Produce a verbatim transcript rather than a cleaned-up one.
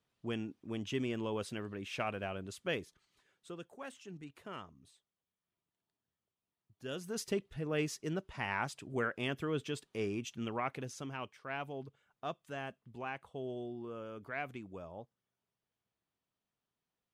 when when Jimmy and Lois and everybody shot it out into space. So the question becomes, does this take place in the past where Anthro has just aged and the rocket has somehow traveled up that black hole uh, gravity well